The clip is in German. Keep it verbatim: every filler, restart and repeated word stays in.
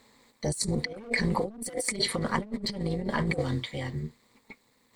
Das Modell kann grundsätzlich von allen Unternehmen angewandt werden.